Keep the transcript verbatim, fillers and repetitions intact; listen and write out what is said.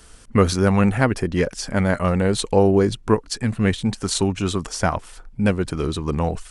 Most of them were inhabited yet, and their owners always brooked information to the soldiers of the South, never to those of the North.